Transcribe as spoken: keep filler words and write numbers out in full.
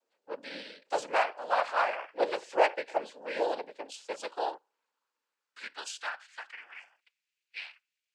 would be this level of higher, where the threat becomes real and becomes physical. People stop thinking.